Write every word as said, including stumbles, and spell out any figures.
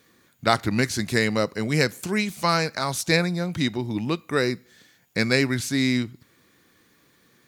Doctor Mixon came up, and we had three fine, outstanding young people who looked great, and they received